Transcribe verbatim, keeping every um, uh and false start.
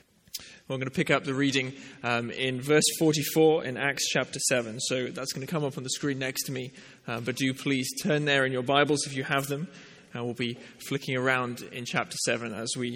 We're going to pick up the reading um, in verse forty-four in Acts chapter seven. So that's going to come up on the screen next to me. Uh, but do please turn there in your Bibles if you have them. And we'll be flicking around in chapter seven as we